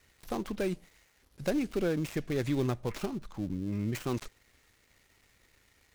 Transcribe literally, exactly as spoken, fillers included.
Mam tutaj pytanie, które mi się pojawiło na początku, myśląc